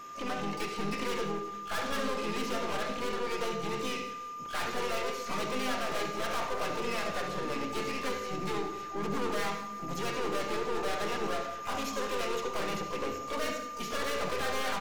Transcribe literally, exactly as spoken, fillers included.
किंवा तुमचे हिंदी क्रिएटर काफी सारे लोग इंग्लिश या तो मराठी क्रिएटर हो गए जिनकी काफी सारी लैंग्वेज समझ में नहीं आता है या तो आपको पढ़ते नहीं आता काफी सारी लैंग्वेज, जैसे कि हिंदी हो, उर्दू हो गया, गुजराती हो गया, तेलुगु हो गया, कन्नड़ हो गया, आप इस तरह के लैंग्वेज को पढ़ नहीं सकते गाइस। तो गाइस इस तरह का अपडेट आ गया।